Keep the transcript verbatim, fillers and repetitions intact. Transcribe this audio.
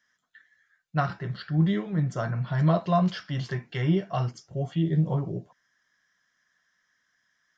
Nach dem Studium in seinem Heimatland spielte Gay als Profi in Europa.